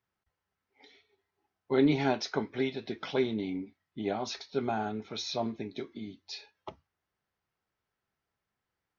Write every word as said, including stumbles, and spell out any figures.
When he had completed the cleaning, he asked the man for something to eat.